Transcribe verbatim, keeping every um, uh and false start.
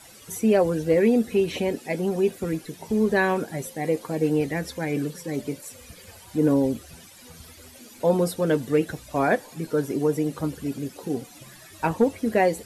See, I was very impatient. I didn't wait for it to cool down. I started cutting it. That's why it looks like it's, you know, almost want to break apart because it wasn't completely cool. I hope you guys